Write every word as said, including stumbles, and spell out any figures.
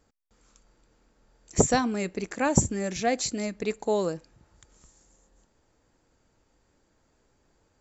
самые прекрасные ржачные приколы